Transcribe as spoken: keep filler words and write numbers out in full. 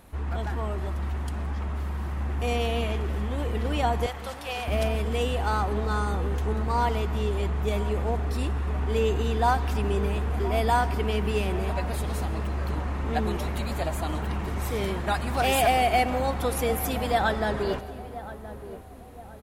D'accordo. E lui, lui ha detto che eh, lei ha una, un male di, degli occhi, le, i lacrime, le lacrime viene. Vabbè, questo lo sanno tutti, la mm. congiuntivite la sanno tutti. Sì. No, io vorrei è, sapere... è molto sensibile alla luce.